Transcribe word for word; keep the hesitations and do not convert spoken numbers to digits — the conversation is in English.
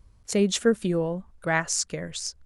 Sage for fuel, grass scarce.